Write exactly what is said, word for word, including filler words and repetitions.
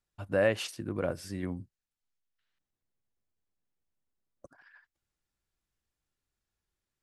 Nordeste do Brasil.